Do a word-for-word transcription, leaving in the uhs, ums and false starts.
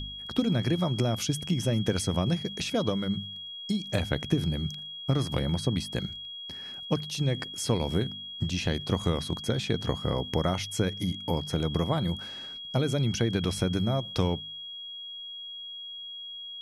który nagrywam dla wszystkich zainteresowanych świadomym i efektywnym rozwojem osobistym. Odcinek solowy, dzisiaj trochę o sukcesie, trochę o porażce i o celebrowaniu, ale zanim przejdę do sedna, to